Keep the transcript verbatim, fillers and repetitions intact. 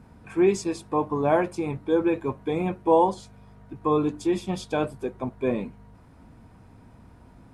increased his popularity in public opinion polls, the politician started a campaign.